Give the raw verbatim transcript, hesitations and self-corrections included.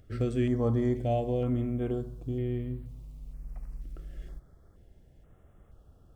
és az évadékával mindörökké.